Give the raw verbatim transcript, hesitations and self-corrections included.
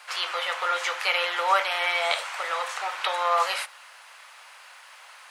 tipo c'è quello giocherellone, quello appunto che